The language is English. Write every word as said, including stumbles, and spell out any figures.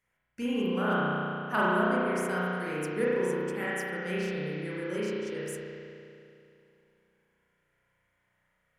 Being love, how loving yourself creates ripples of transformation in your relationships.